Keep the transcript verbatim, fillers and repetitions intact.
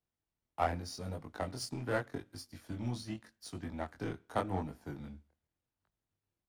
Eines seiner bekanntesten Werke ist die Filmmusik zu den Nackte Kanone-Filmen.